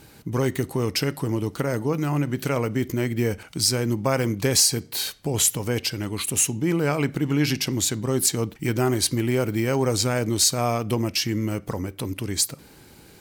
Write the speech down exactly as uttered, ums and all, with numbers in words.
brojke koje očekujemo do kraja godine, one bi trebale biti negdje za jednu barem deset posto veće nego što su bile, ali približit ćemo se brojci od jedanaest milijardi eura zajedno sa domaćim prometom turista.